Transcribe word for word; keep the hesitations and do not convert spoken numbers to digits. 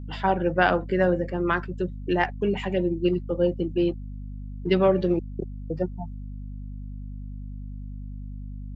الحر بقى وكده، وإذا كان معاكِ طفل لأ، كل حاجة بتيجي لِك لغاية البيت، دي برضه من